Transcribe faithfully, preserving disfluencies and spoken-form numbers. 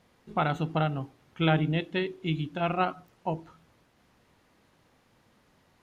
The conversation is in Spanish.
Para soprano, clarinete y guitarra, op.